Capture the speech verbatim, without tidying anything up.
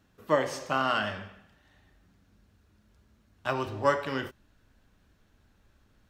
First time I was working with